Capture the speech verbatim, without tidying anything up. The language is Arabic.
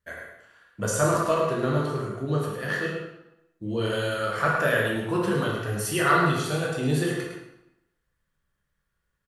بس انا اخترت ان انا ادخل حكومه في الاخر. وحتى يعني من كتر ما التنسيق عندي في سنتي نزل.